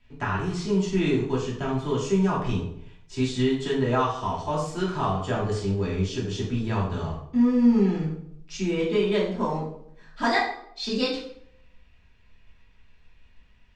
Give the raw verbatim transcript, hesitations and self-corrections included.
打猎兴趣或是当作炫耀品，其实真的要好好思考这样的行为是不是必要的。嗯，绝对认同。好的，时间。